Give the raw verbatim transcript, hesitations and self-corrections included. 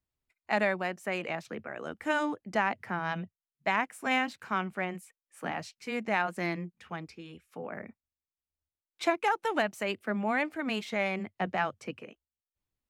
at our website, ashley barlow co dot com backslash conference slash two thousand twenty-four. Check out the website for more information about ticketing.